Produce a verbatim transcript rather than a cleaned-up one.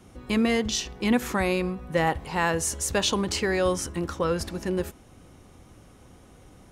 image in a frame that has special materials enclosed within the